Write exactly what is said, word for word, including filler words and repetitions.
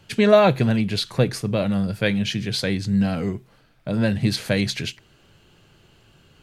wish me luck, and then he just clicks the button on the thing and she just says no, and then his face just